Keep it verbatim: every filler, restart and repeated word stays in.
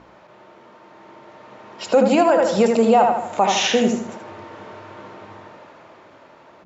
Что делать, если я фашист?